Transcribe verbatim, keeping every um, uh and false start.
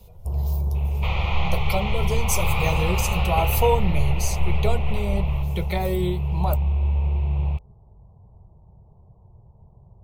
The convergence of gadgets into our phone means we don't need to carry much.